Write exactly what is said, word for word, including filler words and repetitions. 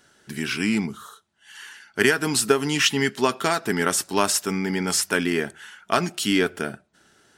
движимых. Рядом с давнишними плакатами, распластанными на столе, анкета.